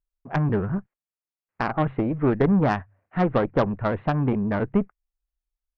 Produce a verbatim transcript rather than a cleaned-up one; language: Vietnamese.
ăn nữa. À O Sĩ vừa đến nhà, hai vợ chồng thợ săn niềm nở tiếp